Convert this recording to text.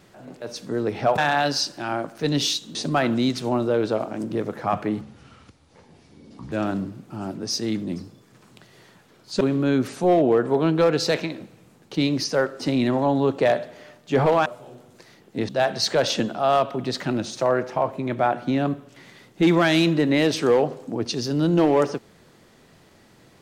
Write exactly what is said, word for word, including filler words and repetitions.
That's really helpful. As I finished, somebody needs one of those, I can give a copy done uh, this evening. So we move forward. We're going to go to Second Kings thirteen, and we're going to look at Jehoiakim. If that discussion up, we just kind of started talking about him. He reigned in Israel, which is in the north.